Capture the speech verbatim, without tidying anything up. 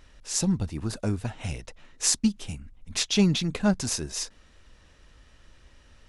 Somebody was overhead, speaking, exchanging courtesies.